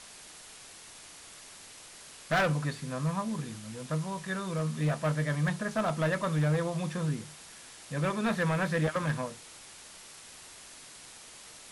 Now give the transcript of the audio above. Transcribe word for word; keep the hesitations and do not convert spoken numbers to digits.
Claro, porque si no nos aburrimos. Yo tampoco quiero durar. Y aparte que a mí me estresa la playa cuando ya debo muchos días. Yo creo que una semana sería lo mejor.